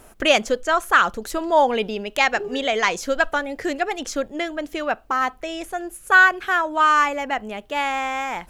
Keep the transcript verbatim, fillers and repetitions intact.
เปลี่ยนชุดเจ้าสาวทุกชั่วโมงเลยดีไหมแกแบบมีหลายๆชุดแบบตอนกลางคืนก็เป็นอีกชุดนึงเป็นฟีลแบบปาร์ตี้สั้นๆฮาวายอะไรแบบเนี้ยแก